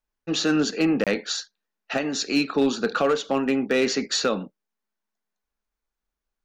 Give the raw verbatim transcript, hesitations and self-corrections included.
Simpson's index hence equals the corresponding basic sum.